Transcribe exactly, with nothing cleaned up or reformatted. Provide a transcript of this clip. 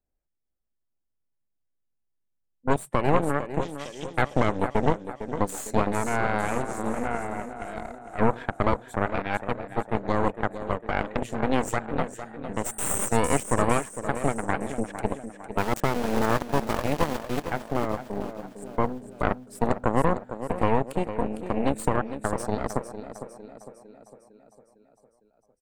بص تقريبا ما رحتش حفلة قبل كده، بس يعني أنا عايز إن أنا أروح حفلات بصراحة. يعني عارف فكرة جو الحفلة وبتاع، مش الدنيا زحمة، بس قشطة لو رايح حفلة أنا ما عنديش مشكلة. يعني مثلا النهاردة تقريبا في حفلة في الاستاد بتاع استاد القاهرة في كايروكي، كنت كان نفسي أروحها بس للأسف.